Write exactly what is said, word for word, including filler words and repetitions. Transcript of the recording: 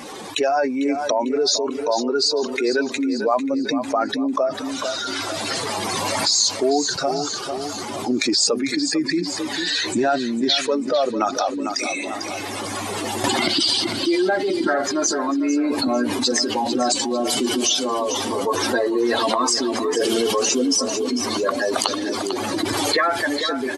क्या ये कांग्रेस और कांग्रेस और केरल की वामपंथी पार्टियों का स्फोट था, उनकी स्वीकृति थी, या निष्फलता और नाकामना थी? केरला की प्रार्थना सभा में जैसे ब्लास्ट हुआ उसके कुछ वक्त पहले हमास के लीडर ने वर्चुअली संबोधित किया है, क्या कनेक्शन